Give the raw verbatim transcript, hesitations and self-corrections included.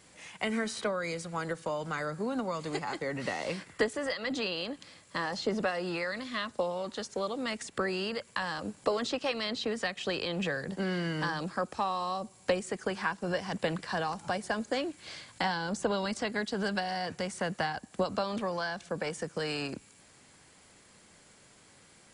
And her story is wonderful. Myra, who in the world do we have here today? This is Emma Jean. Uh, she's about a year and a half old, just a little mixed breed. Um, but when she came in, she was actually injured. Mm. Um, her paw, basically half of it had been cut off by something. Um, so when we took her to the vet, they said that what bones were left were basically